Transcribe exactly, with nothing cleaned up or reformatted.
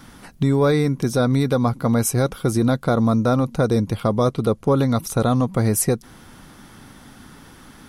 دوی وايي انتظامی د محکمه صحت خزینه کارمندانو ته د انتخاباتو د پولینګ افسرانو په حیثیت